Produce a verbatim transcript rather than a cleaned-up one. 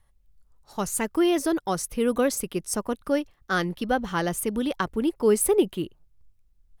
সঁচাকৈয়ে এজন অস্থিৰোগৰ চিকিৎসকতকৈ আন কিবা ভাল আছে বুলি আপুনি কৈছে নেকি?